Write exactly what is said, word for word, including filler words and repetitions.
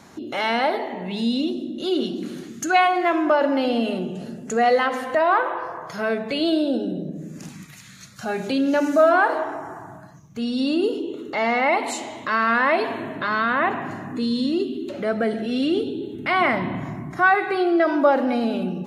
L V E. twelve number name. twelve after thirteen. thirteen number. T H I R T E E N. thirteen number name.